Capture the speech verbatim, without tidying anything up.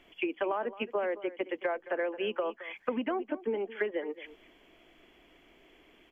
streets. A lot of people are addicted to drugs that are legal, but we don't put them in prison.